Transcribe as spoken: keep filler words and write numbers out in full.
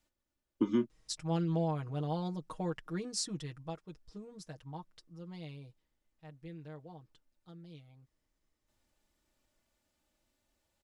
Mm-hmm. Just one morn, when all the court, green-suited, but with plumes that mocked the May, had been their wont a Maying.